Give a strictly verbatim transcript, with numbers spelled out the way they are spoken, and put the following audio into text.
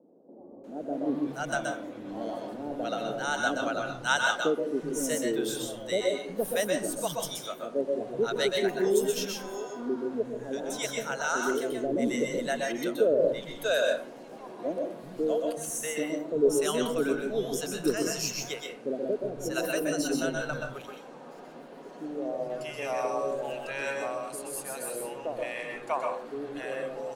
Nada. Voilà, nada, voilà, nada. Ce sont des fêtes sportives avec la course de chevaux, le tir à l'arc et, les, et la lutte, les lutteurs. Donc c'est, c'est entre le onze et le treize juillet. C'est la fête nationale de la Mongolie. Qui a monté l'association des camps.